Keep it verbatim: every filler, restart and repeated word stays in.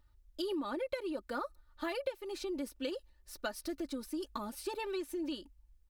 ఈ మానిటర్ యొక్క high definition display స్పష్టత చూసి ఆశ్చర్యం వేసింది.